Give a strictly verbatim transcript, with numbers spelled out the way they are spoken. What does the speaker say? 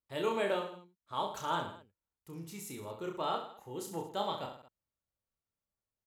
Hello madam, हांव खान, तुमची सेवा करपाक खोस भोगता म्हाका.